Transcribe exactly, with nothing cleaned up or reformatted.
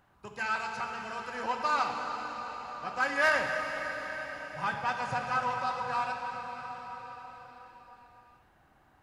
तो क्या आरक्षण में बढ़ोतरी होता? बताइए। भाजपा का सरकार होता तो क्या आरक्षण